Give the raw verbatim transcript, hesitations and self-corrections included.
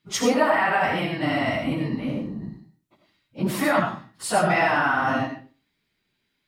Twitter er der en, en, en, en fyr, som er